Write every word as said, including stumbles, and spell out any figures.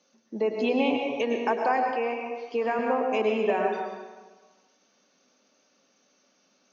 Detiene el ataque quedando herida.